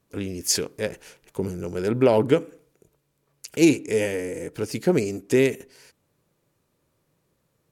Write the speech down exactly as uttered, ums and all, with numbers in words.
all'inizio è come il nome del blog, e eh, praticamente